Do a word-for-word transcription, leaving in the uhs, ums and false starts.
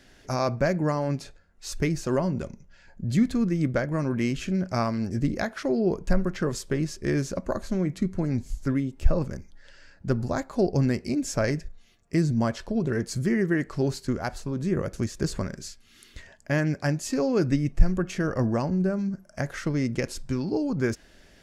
uh, background space around them. Due to the background radiation, um, the actual temperature of space is approximately two point three Kelvin. The black hole on the inside is much colder. It's very, very close to absolute zero, at least this one is. And until the temperature around them actually gets below this